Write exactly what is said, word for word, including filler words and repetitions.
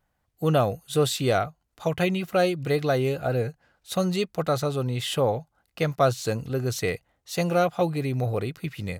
उनाव ज'शीआ फावथायनिफ्राय ब्रेक लायो आरो सन्जीव भट्टाचार्यनि श' केम्पासजों लोगोसे सेंग्रा फावगिरि महरै फैफिनो।